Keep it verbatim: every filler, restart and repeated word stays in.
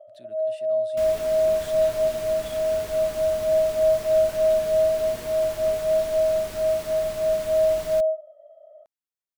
Natuurlijk, als je dan ziet hoe snel